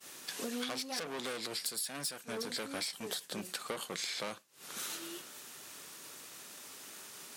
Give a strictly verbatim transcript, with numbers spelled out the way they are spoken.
халдлага үл ойлголцол сайн сайхны төлөөх алхам тутамд тохиох боллоо.